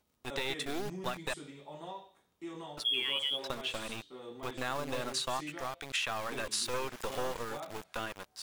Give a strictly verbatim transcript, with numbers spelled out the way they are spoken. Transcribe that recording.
The day too, like that, sunshiny, with now and then a soft dropping shower that sowed the whole earth with diamonds.